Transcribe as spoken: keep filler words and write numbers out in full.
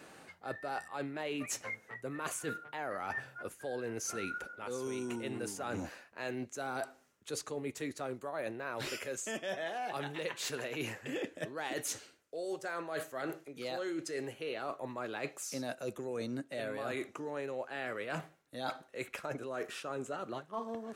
Uh, but I made the massive error of falling asleep last Ooh. week in the sun. And uh, just call me Two-Tone Brian now, because I'm literally red all down my front, including yep. here on my legs. In a, a groin area. In my groinal area. Yeah. It kind of like shines out like, oh.